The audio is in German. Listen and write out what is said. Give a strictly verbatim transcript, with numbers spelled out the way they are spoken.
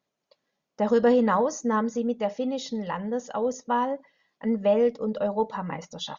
Darüber hinaus nahm sie mit der finnischen Landesauswahl an Welt- und Europameisterschaften